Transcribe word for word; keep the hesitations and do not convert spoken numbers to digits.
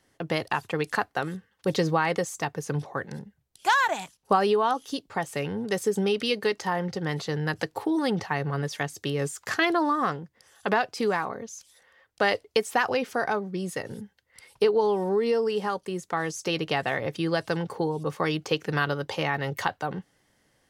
a bit after we cut them, which is why this step is important. Got it! While you all keep pressing, this is maybe a good time to mention that the cooling time on this recipe is kind of long, about two hours. But it's that way for a reason. It will really help these bars stay together if you let them cool before you take them out of the pan and cut them.